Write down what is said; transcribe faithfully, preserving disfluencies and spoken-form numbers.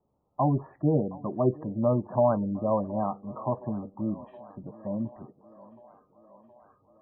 I was scared, but wasted no time in going out and crossing the bridge to the sandpit.